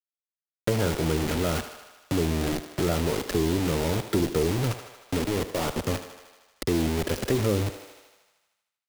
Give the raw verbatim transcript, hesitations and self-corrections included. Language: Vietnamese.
khách hàng của mình đó là mình làm mọi thứ nó từ tốn thôi, nó vừa phải thôi, thì người ta sẽ thích hơn.